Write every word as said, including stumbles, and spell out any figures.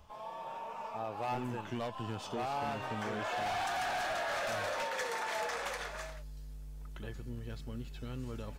Ah, Wahnsinn. Unglaublicher Stoßfahne von Racing. Ja. Gleich wird man mich erstmal nicht hören, weil der